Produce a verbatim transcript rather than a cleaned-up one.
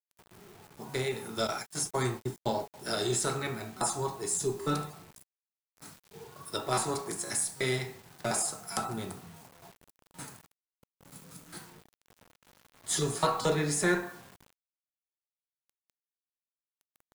Okay, the access point default uh, username and password is super. The password is sp plus admin. To factory reset,